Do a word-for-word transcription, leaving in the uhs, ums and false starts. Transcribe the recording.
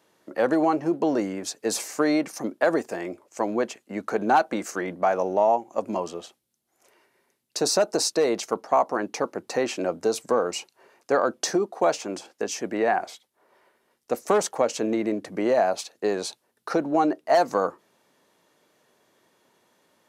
Everyone who believes is freed from everything from which you could not be freed by the law of Moses. To set the stage for proper interpretation of this verse, there are two questions that should be asked. The first question needing to be asked is, could one ever